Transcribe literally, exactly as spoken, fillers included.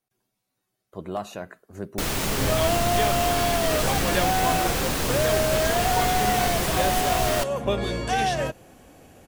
Podlasiak wypuścił... Pământești